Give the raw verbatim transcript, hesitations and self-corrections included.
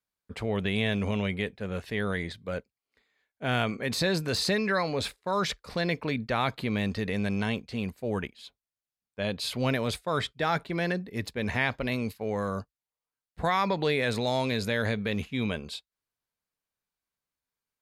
toward the end when we get to the theories. But um, it says the syndrome was first clinically documented in the nineteen forties. That's when it was first documented. It's been happening for probably as long as there have been humans.